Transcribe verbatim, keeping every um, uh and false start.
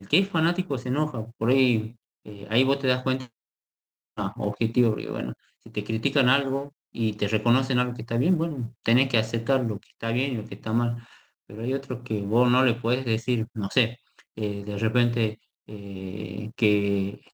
el que es fanático se enoja, por ahí, eh, ahí vos te das cuenta, ah, objetivo, porque bueno, si te critican algo y te reconocen algo que está bien, bueno, tenés que aceptar lo que está bien y lo que está mal, pero hay otros que vos no le puedes decir, no sé, eh, de repente eh, que